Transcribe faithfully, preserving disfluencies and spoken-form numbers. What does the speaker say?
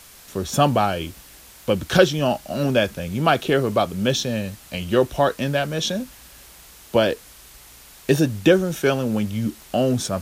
for somebody, but because you don't own that thing, you might care about the mission and your part in that mission, but it's a different feeling when you own something